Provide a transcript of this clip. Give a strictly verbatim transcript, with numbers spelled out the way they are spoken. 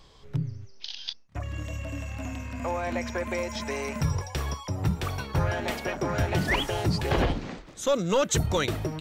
O L X पे बेच दे, O L X पे, O L X पे बेच दे। So no chip coin.